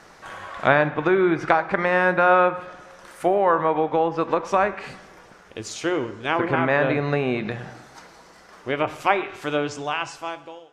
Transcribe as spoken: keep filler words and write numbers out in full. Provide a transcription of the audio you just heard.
And Blue's got command of four mobile goals, it looks like. It's true. Now we have a commanding lead. We have a fight for those last five goals.